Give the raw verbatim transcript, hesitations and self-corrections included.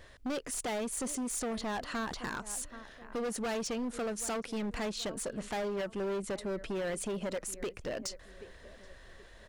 Next day, Sissy sought out Harthouse, who was waiting, full of sulky impatience at the failure of Louisa to appear as he had expected.